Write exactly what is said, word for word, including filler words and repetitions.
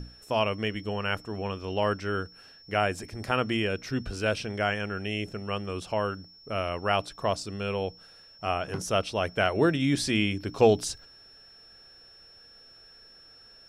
thought of maybe going after one of the larger guys that can kind of be a true possession guy underneath and run those hard uh, routes across the middle uh, and such like that. Where do you see the Colts